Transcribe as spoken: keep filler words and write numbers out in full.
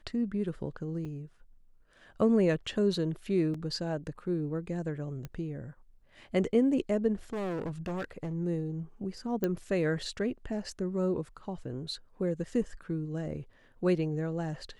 too beautiful to leave. Only a chosen few beside the crew were gathered on the pier, and in the ebb and flow of dark and moon we saw them fare straight past the row of coffins where the fifth crew lay, waiting their last